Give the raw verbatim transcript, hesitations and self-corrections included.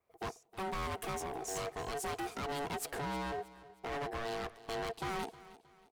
And then it goes in a circle. It's like, I mean, it's cool. When we're growing up, and like, you know,